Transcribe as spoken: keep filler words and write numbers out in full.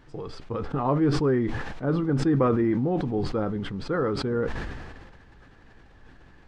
But obviously, as we can see by the multiple stabbings from Seiros here,